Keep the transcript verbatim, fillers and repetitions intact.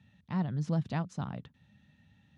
Adam is left outside.